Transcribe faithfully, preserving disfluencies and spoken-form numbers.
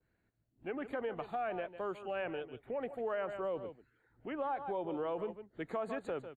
Then we come in behind that first laminate with twenty-four ounce roving. We like woven roving because it's a